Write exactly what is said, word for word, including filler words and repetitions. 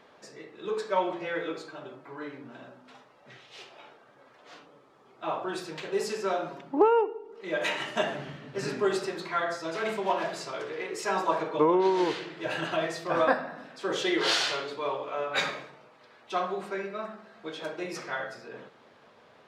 It looks gold here, it looks kind of green there. Oh, Bruce Timm, this is, um, Woo! Yeah, this is Bruce Timm's character design. It's only for one episode. It sounds like I've got one. Yeah, no, it's for, um, it's for a She-Ra episode as well. Um, Jungle Fever, which had these characters in.